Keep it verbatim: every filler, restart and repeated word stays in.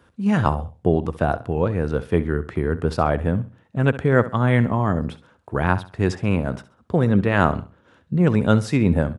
"Yeah," bowled the fat boy as a figure appeared beside him, and a pair of iron arms grasped his hands, pulling him down, nearly unseating him.